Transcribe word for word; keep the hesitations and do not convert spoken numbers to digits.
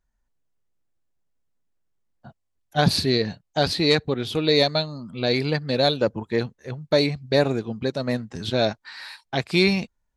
Así es, así es, por eso le llaman la Isla Esmeralda, porque es, es un país verde completamente. O sea, aquí.